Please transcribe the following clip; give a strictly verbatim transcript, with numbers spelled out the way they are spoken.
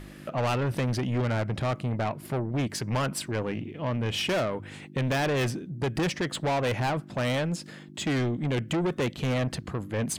a lot of the things that you and I have been talking about for weeks, months really, on this show, and that is the districts, while they have plans to, you know, do what they can to prevent